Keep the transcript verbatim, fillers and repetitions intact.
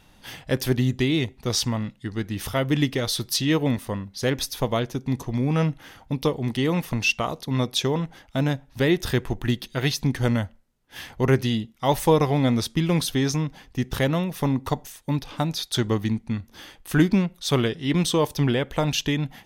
Etwa die Idee, dass man über die freiwillige Assoziierung von selbstverwalteten Kommunen unter Umgehung von Staat und Nation eine Weltrepublik errichten könne. Oder die Aufforderung an das Bildungswesen, die Trennung von Kopf und Hand zu überwinden. Pflügen solle ebenso auf dem Lehrplan stehen